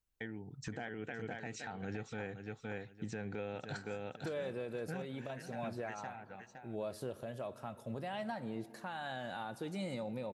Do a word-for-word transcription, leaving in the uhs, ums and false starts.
入，就代入代入太强了，就会就会一整个整个。对对对，所以一般情况下，我是很少看恐怖电影。那你看啊，最近有没有